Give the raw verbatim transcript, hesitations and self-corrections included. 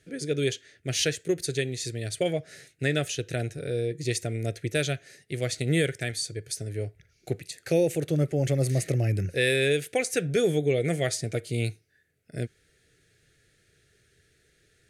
Zgadujesz, masz sześć prób, codziennie się zmienia słowo. Najnowszy trend y, gdzieś tam na Twitterze i właśnie New York Times sobie postanowiło kupić. Koło fortuny połączone z Mastermindem. Y, w Polsce był w ogóle, no właśnie, taki... Y,